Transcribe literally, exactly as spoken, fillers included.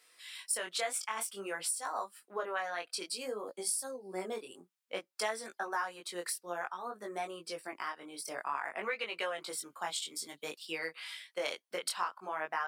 So just asking yourself, what do I like to do, is so limiting. It doesn't allow you to explore all of the many different avenues there are. And we're going to go into some questions in a bit here that, that talk more about